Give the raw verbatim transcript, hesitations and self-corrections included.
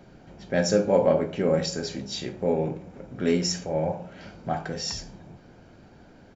Spencer bought Barbecued Oysters with Chipotle Glaze For Markus